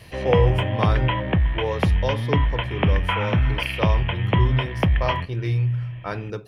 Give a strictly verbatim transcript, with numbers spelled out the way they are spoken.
Hoffman was also popular for his songs, including "Sparkling" and